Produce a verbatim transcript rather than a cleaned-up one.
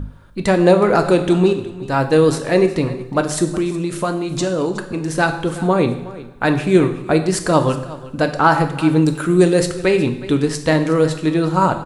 It had never occurred to me that there was anything but a supremely funny joke in this act of mine, and here I discovered that I had given the cruelest pain to this tenderest little heart.